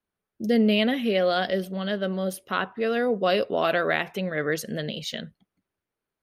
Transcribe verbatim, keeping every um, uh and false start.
The Nantahala is one of the most popular whitewater rafting rivers in the nation.